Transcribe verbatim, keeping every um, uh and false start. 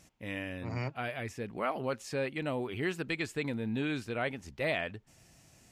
And mm-hmm. I, I said, well, what's, uh, you know, here's the biggest thing in the news that I can say, Dad,